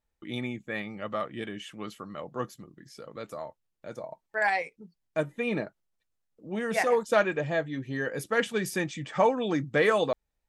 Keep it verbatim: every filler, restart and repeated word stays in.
anything about Yiddish was from Mel Brooks movies. So that's all. That's all. Right. Athena, we're yeah. so excited to have you here, especially since you totally bailed